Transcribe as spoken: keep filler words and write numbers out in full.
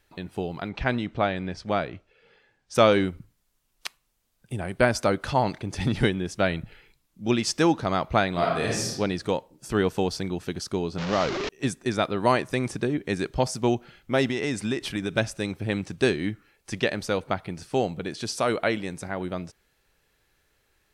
in form, and can you play in this way? So, you know, Bairstow can't continue in this vein. Will he still come out playing like this when he's got three or four single-figure scores in a row? Is is that the right thing to do? Is it possible? Maybe it is literally the best thing for him to do to get himself back into form, but it's just so alien to how we've understood.